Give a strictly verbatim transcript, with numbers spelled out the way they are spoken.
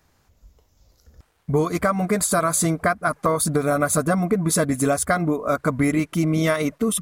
Bu Ika, mungkin secara singkat atau sederhana saja mungkin bisa dijelaskan Bu, kebiri kimia itu